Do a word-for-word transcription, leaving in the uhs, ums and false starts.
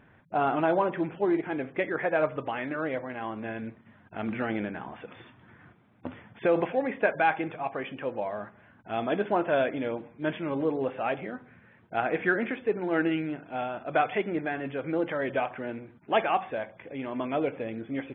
uh, and I wanted to implore you to kind of get your head out of the binary every now and then um, during an analysis. So before we step back into Operation Tovar, um, I just wanted to, you know, mention a little aside here. Uh, if you're interested in learning uh, about taking advantage of military doctrine like OPSEC, you know, among other things, in your